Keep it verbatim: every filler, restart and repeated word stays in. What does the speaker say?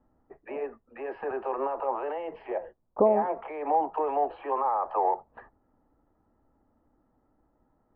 di, di essere tornato a Venezia Con... e anche molto emozionato.